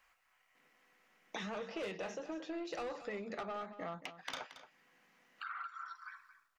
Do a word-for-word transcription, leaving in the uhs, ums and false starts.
Ah, okay, das ist natürlich aufregend, aber ja.